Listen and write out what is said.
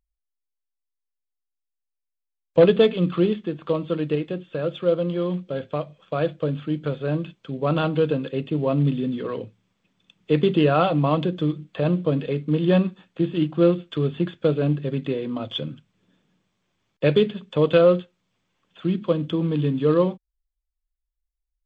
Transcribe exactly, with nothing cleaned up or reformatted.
Polytec increased its consolidated sales revenue by five point three percent to one hundred eighty-one million euro. EBITDA amounted to ten point eight million. This equals to a six percent EBITDA margin. EBIT totaled three point two million euro.